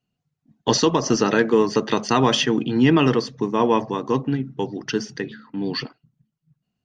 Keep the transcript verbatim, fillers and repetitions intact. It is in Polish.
"Osoba Cezarego zatracała się i niemal rozpływała w łagodnej powłóczystej chmurze."